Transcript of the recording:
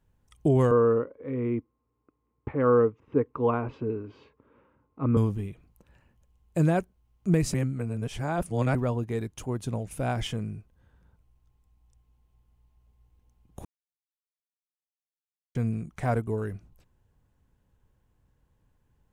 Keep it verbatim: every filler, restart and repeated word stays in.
or a pair of thick glasses a movie. And that may seem an initiative, and I relegate it towards an old-fashioned category.